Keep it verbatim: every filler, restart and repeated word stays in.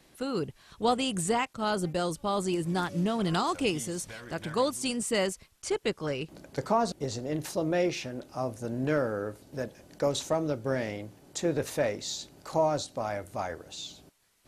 food. While the exact cause of Bell's palsy is not known in all cases, Doctor Goldstein says typically the cause is an inflammation of the nerve that goes from the brain to the face caused by a virus.